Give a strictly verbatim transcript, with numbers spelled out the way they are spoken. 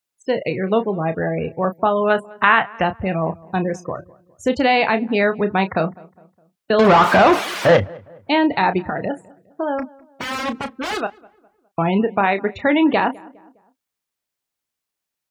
sit at your local library or follow us at death panel underscore. So today I'm here with my co-host, Phil Rocco. Hey. And Abby Cardis. Hello. Joined by returning guest,